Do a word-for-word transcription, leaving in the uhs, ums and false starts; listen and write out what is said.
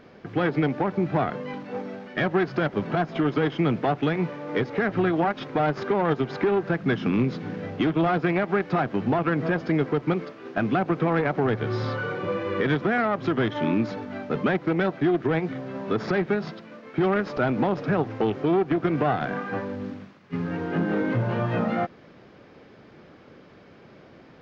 plays an important part. Every step of pasteurization and bottling is carefully watched by scores of skilled technicians, utilizing every type of modern testing equipment and laboratory apparatus. It is their observations that make the milk you drink the safest, purest, and most healthful food you can buy.